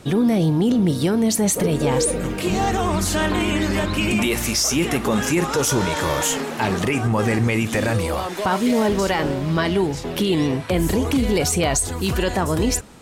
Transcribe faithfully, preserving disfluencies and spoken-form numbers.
Luna y mil millones de estrellas. No quiero salir de aquí. diecisiete conciertos únicos al ritmo del Mediterráneo. Pablo Alborán, Malú, King, Enrique Iglesias y protagonista